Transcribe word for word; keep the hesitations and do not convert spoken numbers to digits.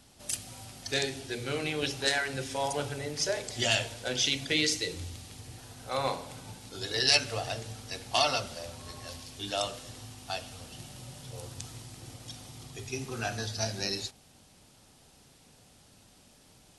The, the Mooney was there in the form of an insect? Yeah. And she pierced him? Oh. So the result was that all of them, without fight. So the king could understand very